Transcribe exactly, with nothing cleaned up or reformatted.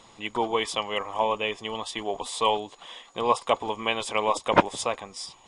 You go away somewhere on holidays and you want to see what was sold in the last couple of minutes or the last couple of seconds.